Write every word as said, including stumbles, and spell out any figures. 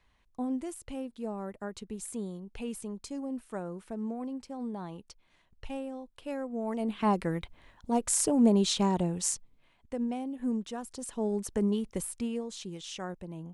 On this paved yard are to be seen, pacing to and fro from morning till night, pale, careworn, and haggard, like so many shadows, the men whom justice holds beneath the steel she is sharpening.